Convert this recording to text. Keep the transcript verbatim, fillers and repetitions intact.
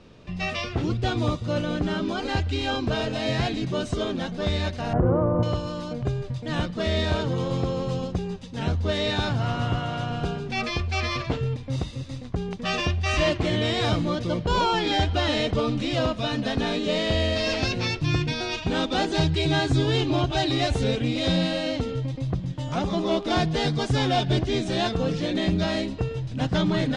Uta mokolo na mona kiombala ya liboso na kweya karo na kweya ho na kweya ha sekele ya moto poye ba ebongi ovanda na ye na bazaki na zui mobali ya serie akongoka te kosala betize ya kojene ngai na kamwe